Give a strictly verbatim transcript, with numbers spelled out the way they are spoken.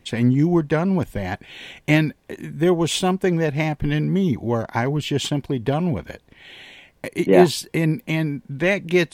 and you were done with that. And there was something that happened in me where I was just simply done with it. Yeah. Is and and that gets